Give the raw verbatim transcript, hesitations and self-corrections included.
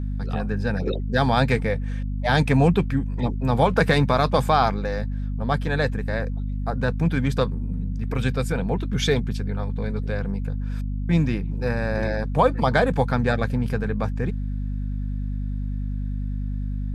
Macchine del genere. Vediamo anche che è anche molto più una, una volta che hai imparato a farle, una macchina elettrica è dal punto di vista di progettazione molto più semplice di un'auto endotermica, quindi eh, poi magari può cambiare la chimica delle batterie,